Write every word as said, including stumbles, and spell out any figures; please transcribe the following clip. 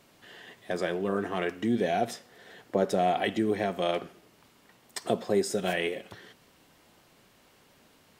as I learn how to do that. But uh, I do have a, a place that I